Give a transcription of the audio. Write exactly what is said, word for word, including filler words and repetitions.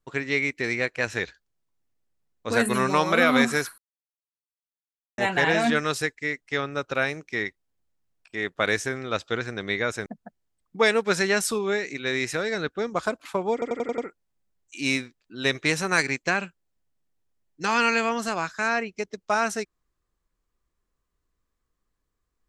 mujer llegue y te diga qué hacer. O sea, Pues con ni un hombre a modo, veces, mujeres, yo ganaron. no sé qué, qué onda traen que, que parecen las peores enemigas. En... Bueno, pues ella sube y le dice, oigan, ¿le pueden bajar, por favor? Y le empiezan a gritar, no, no le vamos a bajar, ¿y qué te pasa?